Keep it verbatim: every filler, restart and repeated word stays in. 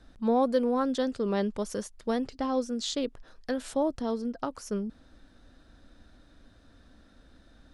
More than one gentleman possessed twenty thousand sheep and four thousand oxen.